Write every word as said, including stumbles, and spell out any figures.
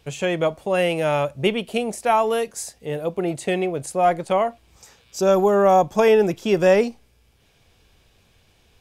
I'll show you about playing uh, B B King style licks in open E tuning with slide guitar. So we're uh, playing in the key of A.